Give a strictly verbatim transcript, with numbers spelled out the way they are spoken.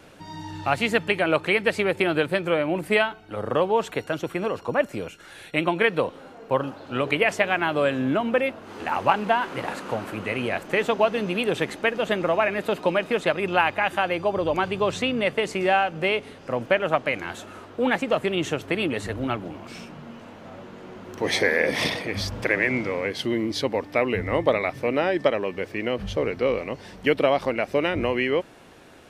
Así se explican los clientes y vecinos del centro de Murcia los robos que están sufriendo los comercios. En concreto, por lo que ya se ha ganado el nombre, la banda de las confiterías. Tres o cuatro individuos expertos en robar en estos comercios y abrir la caja de cobro automático sin necesidad de romperlos apenas. Una situación insostenible, según algunos. Pues eh, es tremendo, es un insoportable, ¿no? Para la zona y para los vecinos sobre todo, ¿no? Yo trabajo en la zona, no vivo.